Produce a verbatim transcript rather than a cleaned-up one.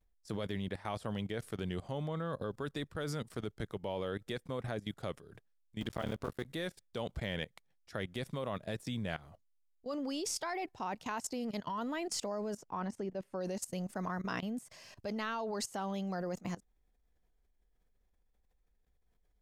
So whether you need a housewarming gift for the new homeowner or a birthday present for the pickleballer, Gift Mode has you covered. Need to find the perfect gift? Don't panic. Try Gift Mode on Etsy now. When we started podcasting, an online store was honestly the furthest thing from our minds. But now we're selling Murder with My Husband.